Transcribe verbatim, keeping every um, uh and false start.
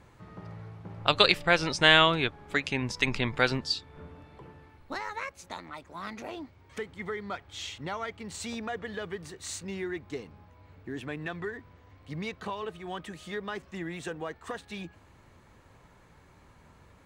I've got your presents now, your freaking stinking presents. Well, that's done like laundry. Thank you very much. Now I can see my beloveds sneer again. Here's my number. Give me a call if you want to hear my theories on why Krusty